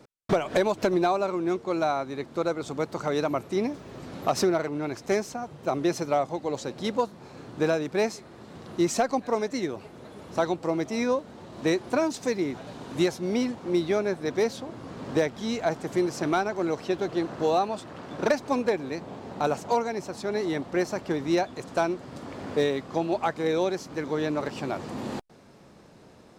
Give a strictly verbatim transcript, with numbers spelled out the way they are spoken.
Bueno, hemos terminado la reunión con la directora de presupuestos, Javiera Martínez. Ha sido una reunión extensa, también se trabajó con los equipos de la DIPRES y se ha comprometido, se ha comprometido de transferir diez mil millones de pesos de aquí a este fin de semana con el objeto de que podamos responderle a las organizaciones y empresas que hoy día están eh, como acreedores del gobierno regional.